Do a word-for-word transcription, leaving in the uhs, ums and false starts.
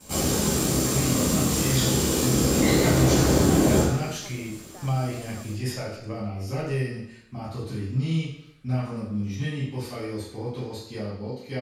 Má ich nejakých desať dvanásť za deň, má to tri dní, na to nič není, poslali ho z pohotovosti alebo odkiaľ.